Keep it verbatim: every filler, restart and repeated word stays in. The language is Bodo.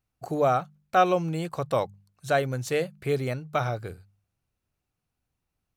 घुआ तालमनि घटक, जाय मोनसे भेरिएन्ट बाहागो।